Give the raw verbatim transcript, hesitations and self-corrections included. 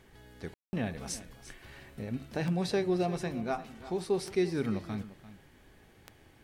ということになります。えー、大変申し訳ございませんが、放送スケジュールの関係